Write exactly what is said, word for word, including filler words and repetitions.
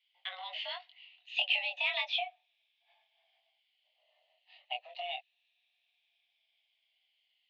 Un renfort sécuritaire là-dessus? Écoutez...